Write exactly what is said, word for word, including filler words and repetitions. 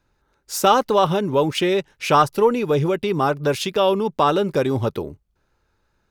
સાતવાહન વંશે શાસ્ત્રોની વહીવટી માર્ગદર્શિકાઓનું પાલન કર્યું હતું.